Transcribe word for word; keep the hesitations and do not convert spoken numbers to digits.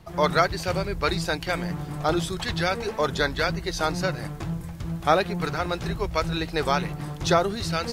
और राज्यसभा में बड़ी संख्या में अनुसूचित जाति और जनजाति के सांसद हैं। हालांकि प्रधानमंत्री को पत्र लिखने वाले चारों ही सांसद